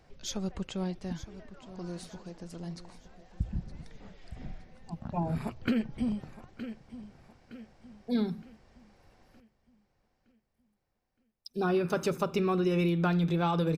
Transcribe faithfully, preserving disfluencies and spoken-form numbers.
Що ви почуваєте, коли слухаєте Зеленську? Mm. No, io infatti ho fatto in modo di avere il bagno privato perché